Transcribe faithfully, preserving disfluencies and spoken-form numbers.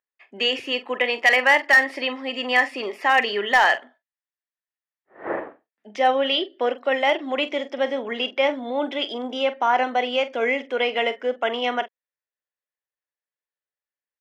தேசிய கூட்டணி தலைவர் தான் ஸ்ரீ முஹிதீன் யாசின் சாடியுள்ளார். ஜவுளி, பொற்கொள்ளர், முடி திருத்துவது உள்ளிட்ட மூன்று இந்திய பாரம்பரிய தொழில்துறைகளுக்கு பணியமர்